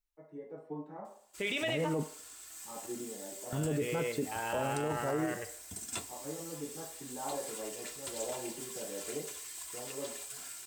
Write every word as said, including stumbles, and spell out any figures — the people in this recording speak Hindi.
थिएटर फुल था। थ्री डी में देखा? हाँ थ्री डी में। हम लोग इतना चिल और हम लोग भाई हाँ भाई हम लोग इतना चिल्ला रहे थे भाई, इतना ज़्यादा मीटिंग कर रहे थे तो हम लोग